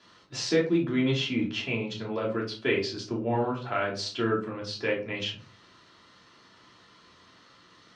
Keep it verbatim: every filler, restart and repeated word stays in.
The sickly greenish hue changed in Leverett's face as the warmer tide stirred from its stagnation.